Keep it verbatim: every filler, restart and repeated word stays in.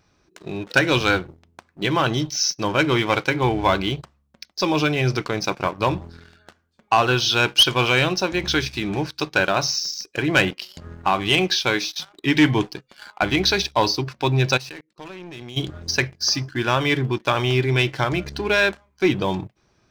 tego, że nie ma nic nowego i wartego uwagi, co może nie jest do końca prawdą, ale że przeważająca większość filmów to teraz remake'i, a większość i rebooty, a większość osób podnieca się kolejnymi sequelami, rebootami i remake'ami, które wyjdą